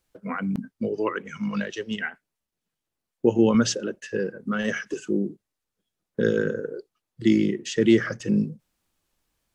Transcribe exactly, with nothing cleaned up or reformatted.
عن موضوع يهمنا جميعا، وهو مسألة ما يحدث لشريحة